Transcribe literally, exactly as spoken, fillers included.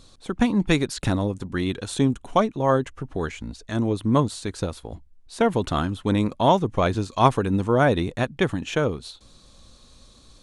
Sir Peyton Pigot's kennel of the breed assumed quite large proportions and was most successful, several times winning all the prizes offered in the variety at different shows.